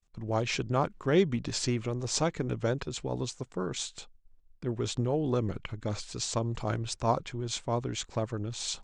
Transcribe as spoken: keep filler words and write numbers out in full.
But why should not Grey be deceived on the second event as well as the first? There was no limit, Augustus sometimes thought, to his father's cleverness.